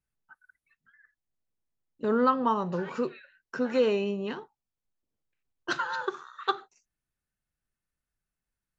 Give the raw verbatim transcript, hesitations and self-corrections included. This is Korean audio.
연락만 한다고? 그, 그게 애인이야?